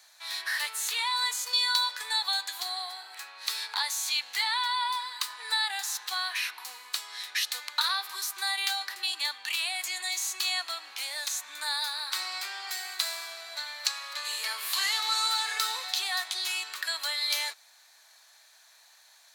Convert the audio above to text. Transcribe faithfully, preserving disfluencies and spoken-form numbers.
Хотелось не окна во двор, а себя нараспашку, чтоб август нарек меня брединой с небом без дна. Я вымыла руки от липкого лета.